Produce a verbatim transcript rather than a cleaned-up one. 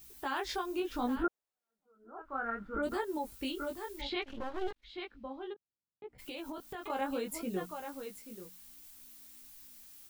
তার সঙ্গে সম্পর্ক করার জন্য প্রধান মুফতি প্রধান শেখ বহল শেখ বহলকে হত্যা করা হয়েছিল করা হয়েছিল